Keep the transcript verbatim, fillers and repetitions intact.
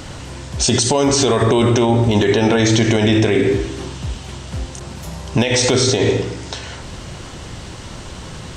six point zero two two into ten raised to twenty-three. Next question.